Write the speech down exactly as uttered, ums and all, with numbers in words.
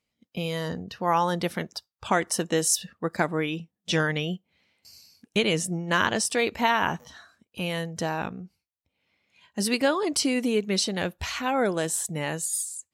and we're all in different parts of this recovery journey. It is not a straight path. And um, as we go into the admission of powerlessness,